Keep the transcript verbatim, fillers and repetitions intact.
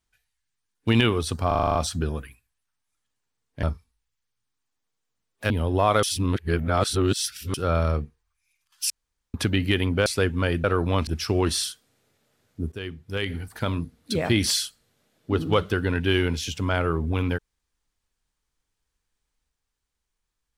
we knew it was a possibility. And, and you know, a lot of us uh, to be getting best, they've made better once the choice that they they have come to yeah. peace with what they're going to do, and it's just a matter of when they're